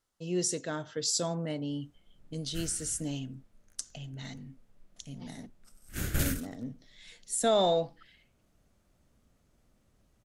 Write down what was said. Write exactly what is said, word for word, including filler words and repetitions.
use it, God, for so many. In Jesus' name, amen. Amen. Amen. So